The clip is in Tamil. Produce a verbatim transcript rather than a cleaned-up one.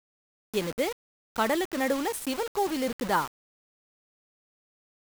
என்னது, கடலுக்கு நடுவுல சிவன் கோவில் இருக்குதா?